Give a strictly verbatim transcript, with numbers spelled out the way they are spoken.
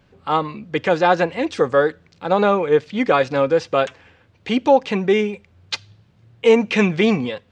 Um, because as an introvert, I don't know if you guys know this, but people can be inconvenient.